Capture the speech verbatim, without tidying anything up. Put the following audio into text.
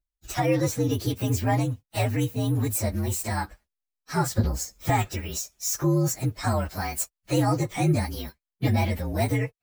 tirelessly to keep things running, everything would suddenly stop. Hospitals, factories, schools, and power plants, they all depend on you, no matter the weather,